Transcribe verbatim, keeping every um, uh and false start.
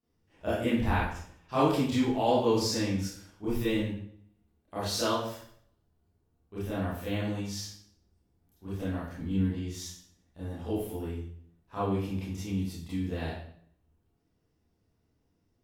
uh, impact, how we can do all those things within ourselves, within our families, within our communities, and then hopefully how we can continue to do that